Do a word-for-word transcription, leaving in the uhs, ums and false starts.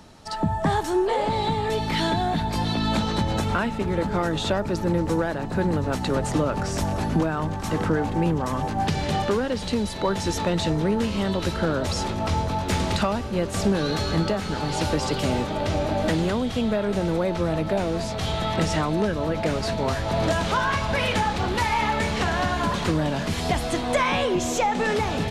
Of America. I figured a car as sharp as the new Beretta couldn't live up to its looks. Well, it proved me wrong. Beretta's tuned sport suspension really handled the curves. Taut yet smooth and definitely sophisticated. And the only thing better than the way Beretta goes is how little it goes for. The heartbeat of America. Beretta. That's today's Chevrolet.